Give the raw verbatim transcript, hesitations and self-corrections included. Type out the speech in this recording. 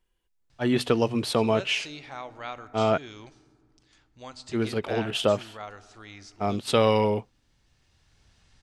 I used to love him so much. Let's see how router Uh, two wants to it was get like older back to stuff. router three's Um, loop. so